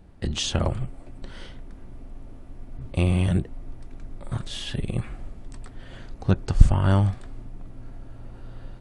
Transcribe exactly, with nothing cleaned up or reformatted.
So, and let's see, click the file,